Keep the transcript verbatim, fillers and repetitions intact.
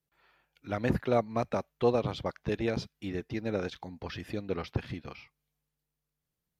La mezcla mata todas las bacterias y detiene la descomposición de los tejidos.